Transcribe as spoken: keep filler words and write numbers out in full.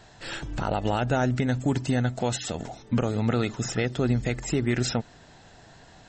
Pala vlada Aljbina Kurtija na Kosovu. Broj umrlih u svetu od infekcije virusom